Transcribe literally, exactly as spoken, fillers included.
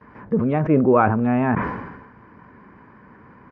เดี๋ยวมึงแย่งซีนกูอ่ะทำไงอ่ะ